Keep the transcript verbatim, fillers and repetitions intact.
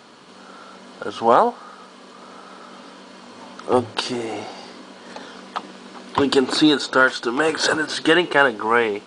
as well. Okay, we can see it starts to mix and it's getting kind of gray.